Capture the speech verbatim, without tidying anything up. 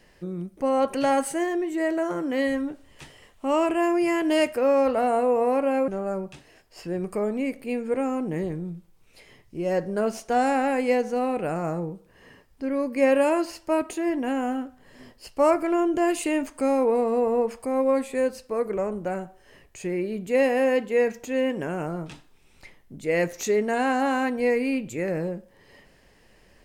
Pod lasem zielonym orał Janek olał, orał, olał swym konikiem wronym. Jedno staje zorał, drugie rozpoczyna, spogląda się w koło, w koło się spogląda, czy idzie dziewczyna. Dziewczyna nie idzie,